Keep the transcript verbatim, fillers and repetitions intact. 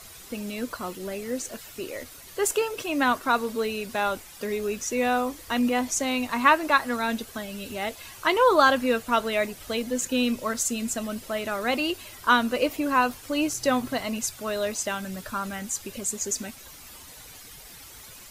something new called Layers of Fear. This game came out probably about three weeks ago, I'm guessing. I haven't gotten around to playing it yet. I know a lot of you have probably already played this game or seen someone play it already, um, but if you have, please don't put any spoilers down in the comments because this is my